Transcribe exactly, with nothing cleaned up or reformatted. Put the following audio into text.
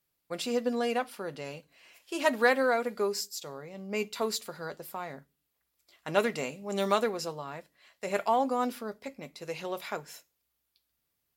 When she had been laid up for a day, he had read her out a ghost story and made toast for her at the fire. Another day, when their mother was alive, they had all gone for a picnic to the Hill of Howth.